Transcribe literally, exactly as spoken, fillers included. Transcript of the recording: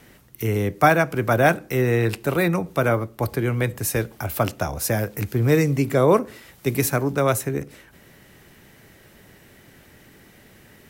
eh, para preparar el terreno para posteriormente ser asfaltado. O sea, el primer indicador de que esa ruta va a ser